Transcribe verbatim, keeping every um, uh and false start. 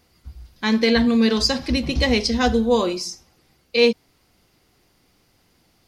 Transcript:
Ante las numerosas críticas hechas a Du Bois, este